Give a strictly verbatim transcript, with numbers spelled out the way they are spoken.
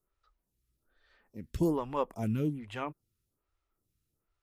and pull them up. I know you jump.